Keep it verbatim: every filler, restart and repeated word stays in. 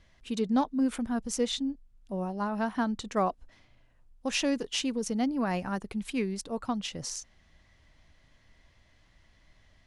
She did not move from her position, or allow her hand to drop, or show that she was in any way either confused or conscious.